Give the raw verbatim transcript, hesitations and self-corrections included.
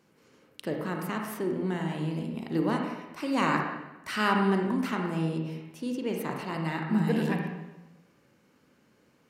เกิดความซาบซึ้งไหมอะไรเงี้ยหรือว่าถ้าอยากทำมันต้องทำในที่ที่เป็นสาธารณะไหม